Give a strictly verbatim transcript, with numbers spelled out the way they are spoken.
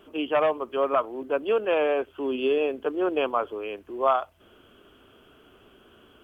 သေချာတော့မပြောတတ်ဘူးတမျိုးနယ်ဆိုရင်တမျိုးနယ်မှာဆိုရင်သူက